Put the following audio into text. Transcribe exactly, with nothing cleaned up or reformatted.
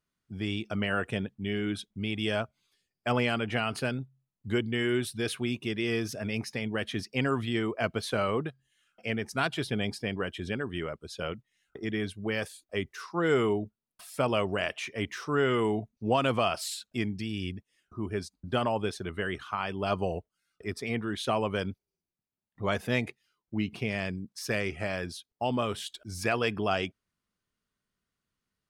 the American news media. Eliana Johnson, good news this week. It is an Ink-Stained Wretches interview episode. And it's not just an Ink-Stained Wretches interview episode. It is with a true fellow wretch, a true one of us, indeed, who has done all this at a very high level. It's Andrew Sullivan, who I think we can say has almost Zelig-like